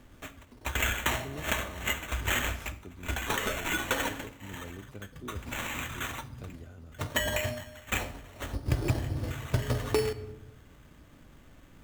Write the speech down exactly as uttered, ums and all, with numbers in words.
nella letteratura italiana.